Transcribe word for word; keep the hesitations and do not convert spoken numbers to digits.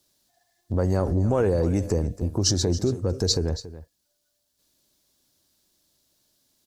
Baina umorea egiten ikusi zaitut batez ere.